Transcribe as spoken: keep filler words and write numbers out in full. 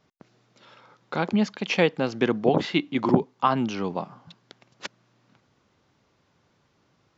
как мне скачать на сбербоксе игру анджела